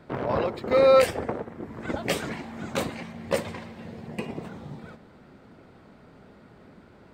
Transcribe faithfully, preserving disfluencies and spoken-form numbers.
Oh, looks good.